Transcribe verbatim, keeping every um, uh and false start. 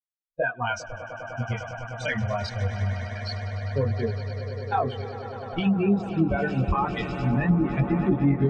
That last guy, again, second to last guy, forty-two. That was good. He needs to be better in the pocket, and then I think he'd be a good